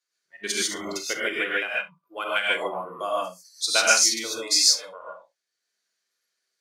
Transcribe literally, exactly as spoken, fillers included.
and just move quickly right that one microcontroller above. So that's utility scale Perl.